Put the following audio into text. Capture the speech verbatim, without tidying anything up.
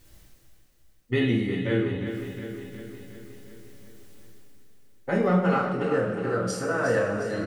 بيلي حلو. ايوه يا عم، لعبت بيلي قبل كده، بس انا يعني